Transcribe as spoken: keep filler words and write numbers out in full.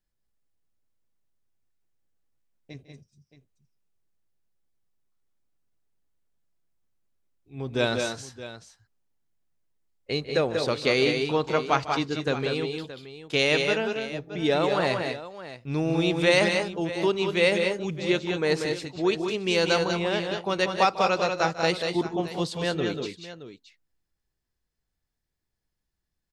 En- Mudança. Então, só que aí em contrapartida também o que quebra o peão é no inverno, outono e inverno, o dia começa às oito e meia da manhã e quando é quatro horas da tarde tá escuro como se fosse meia-noite.